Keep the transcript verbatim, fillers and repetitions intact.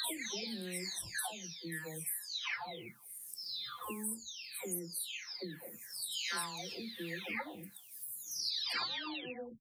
Who is Jesus? Why is Jesus?